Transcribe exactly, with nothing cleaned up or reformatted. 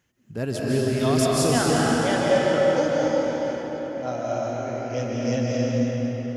That is really awesome. So